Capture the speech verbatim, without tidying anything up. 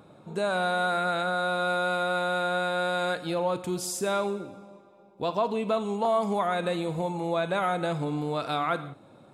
دائرة السوء وغضب الله عليهم ولعنهم وأعد